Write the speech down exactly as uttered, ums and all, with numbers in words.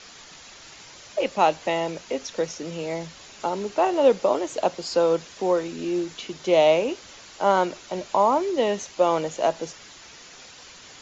Hey Pod Fam, it's Kristen here. Um, we've got another bonus episode for you today. Um, and on this bonus episode,